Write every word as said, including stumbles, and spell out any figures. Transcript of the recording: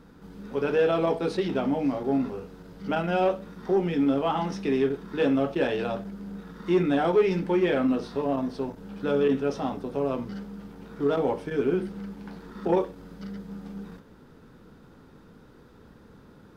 Och det där har jag lagt åt sidan många gånger. Men jag påminner vad han skrev, Lennart Geijer, att innan jag går in på järnet så var han så det var intressant att tala om hur det har varit förut. Och